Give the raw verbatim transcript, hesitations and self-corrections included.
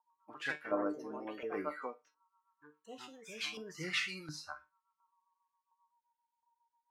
Očakávajte môj príchod. Teším, teším, teším sa.